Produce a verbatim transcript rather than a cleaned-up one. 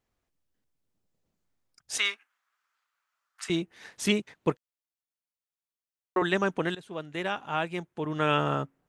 Sí, sí, sí, porque problema en ponerle su bandera a alguien por una